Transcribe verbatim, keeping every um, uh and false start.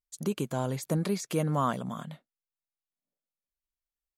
digitaalisten riskien maailmaan.